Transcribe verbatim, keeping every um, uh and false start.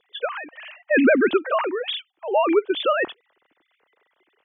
side, and members of Congress, along with the site.